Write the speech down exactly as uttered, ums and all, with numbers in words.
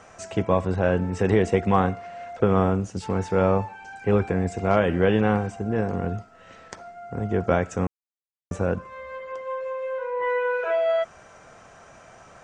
Just keep off his head. He said, here, take mine. Put it on, such my throw. He looked at me and said, all right, you ready now? I said, yeah, I'm ready. And I give it back to him. His head.